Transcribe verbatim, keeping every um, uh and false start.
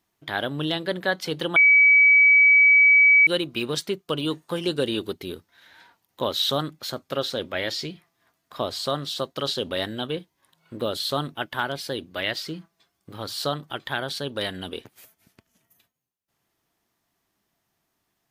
अठारह मूल्याङ्कनका क्षेत्रमा गरी व्यवस्थित प्रयोग कहिले गरिएको थियो? क सन् सत्र सय बयासी, ख सन् सत्र सय बयानब्बे, ग सन् अठारह सय बयासी, घ सन् अठारह सय बयानब्बे।